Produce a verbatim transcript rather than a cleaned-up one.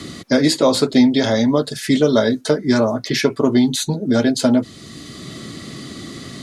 Er ist außerdem die Heimat vieler Leiter irakischer Provinzen während seiner